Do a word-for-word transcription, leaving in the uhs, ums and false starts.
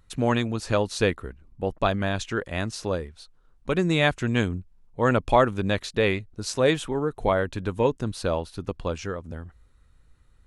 This morning was held sacred, both by master and slaves. But in the afternoon, or in a part of the next day, the slaves were required to devote themselves to the pleasure of their